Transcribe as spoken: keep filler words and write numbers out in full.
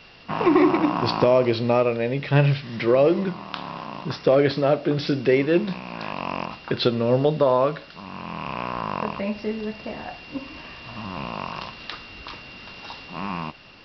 This dog is not on any kind of drug. This dog has not been sedated. It's a normal dog. It thinks he's a cat.